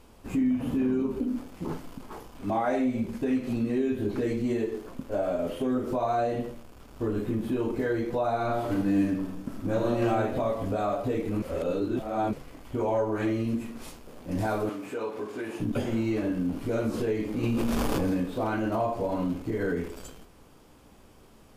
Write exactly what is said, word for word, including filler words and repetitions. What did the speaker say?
choose to. My thinking is that they get uh, certified for the concealed carry class, and then Melanie and I talked about taking them uh, this time to our range and having them show proficiency and gun safety, and then signing off on them to carry.